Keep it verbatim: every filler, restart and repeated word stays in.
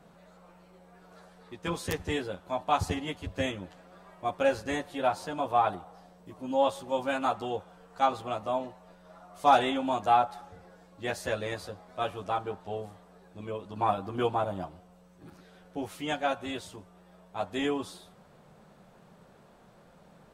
E tenho certeza, com a parceria que tenho com a presidente Iracema Vale e com o nosso governador Carlos Brandão, farei um mandato de excelência para ajudar meu povo do meu, do, do meu Maranhão. Por fim, agradeço a Deus,